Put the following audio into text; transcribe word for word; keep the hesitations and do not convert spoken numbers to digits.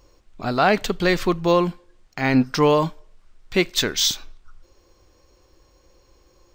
I like to play football and draw pictures.